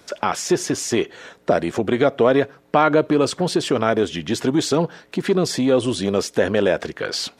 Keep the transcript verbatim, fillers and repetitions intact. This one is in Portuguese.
A C C C, tarifa obrigatória paga pelas concessionárias de distribuição que financia as usinas termoelétricas.